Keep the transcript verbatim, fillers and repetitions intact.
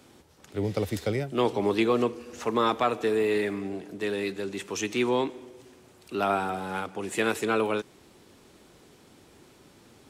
¿Pregunta la Fiscalía? No, como digo, no forma parte de, de, del dispositivo. La Policía Nacional o Guardia